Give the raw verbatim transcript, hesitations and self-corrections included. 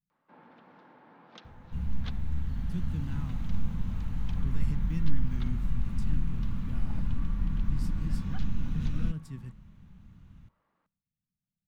Took them out where they had been removed from the temple of God. His, his, his relative had